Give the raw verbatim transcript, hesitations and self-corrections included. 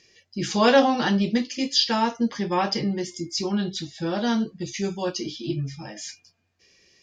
Die Forderung an die Mitgliedstaaten, private Investitionen zu fördern, befürworte ich ebenfalls.